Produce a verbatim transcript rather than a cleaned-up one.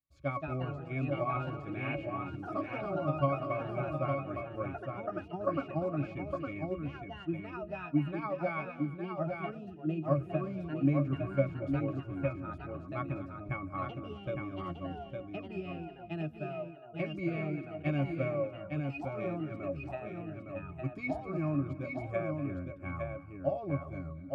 Scott Boras in Washington, Washington. We'll talk about it from an ownership standpoint. We've now got we've now got our three major professional sports teams. Not going to count hockey, N B A, N F L, N B A, N F L, N F L, and M L B. With these three owners that we have here in town, all of them.